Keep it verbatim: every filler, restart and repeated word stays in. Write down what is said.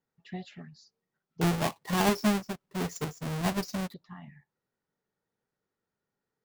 treacherous. They walk thousands of paces and never seem to tire.